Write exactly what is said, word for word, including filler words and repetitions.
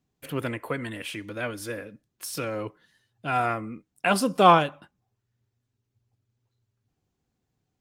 with an equipment issue, but that was it. So um, I also thought